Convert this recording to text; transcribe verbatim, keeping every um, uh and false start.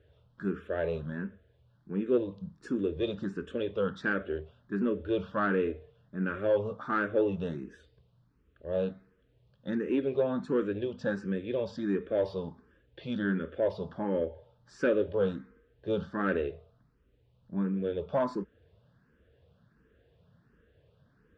Good Friday, man. When you go to Leviticus, the twenty-third chapter, there's no Good Friday and the high holy days. All right? And even going toward the New Testament, you don't see the Apostle Peter and the Apostle Paul celebrate Good Friday. When, when the Apostle